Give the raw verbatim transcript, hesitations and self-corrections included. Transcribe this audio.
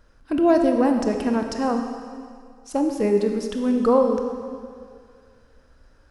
and why they went I cannot tell. Some say that it was to win gold.